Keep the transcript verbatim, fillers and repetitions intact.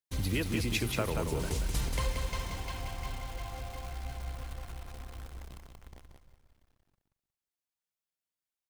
две тысячи второго года.